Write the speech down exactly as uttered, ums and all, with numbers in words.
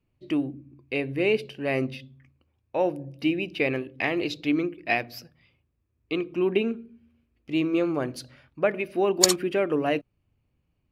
to a vast range of T V channel and streaming apps, including premium ones. But before going future, to like